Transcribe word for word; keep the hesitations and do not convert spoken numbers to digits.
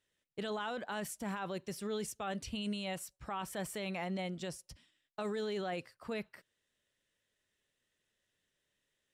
it allowed us to have like this really spontaneous processing and then just a really like quick